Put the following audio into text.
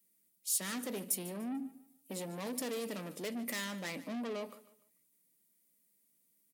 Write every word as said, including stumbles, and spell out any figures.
Saterdeitejûn is in motorrider om it libben kaam by in ûngelok